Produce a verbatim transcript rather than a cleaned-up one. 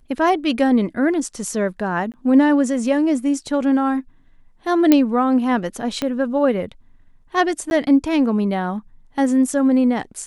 If I had begun in earnest to serve God when I was as young as these children are, how many wrong habits I should have avoided, habits that entangle me now, as in so many nets.